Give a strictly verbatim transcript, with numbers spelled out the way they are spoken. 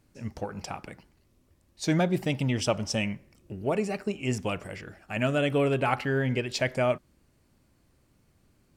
important topic. So you might be thinking to yourself and saying, what exactly is blood pressure? I know that I go to the doctor and get it checked out.